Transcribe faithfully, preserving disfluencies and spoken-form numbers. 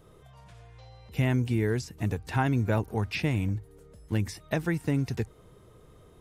Cam gears and a timing belt or chain links everything to the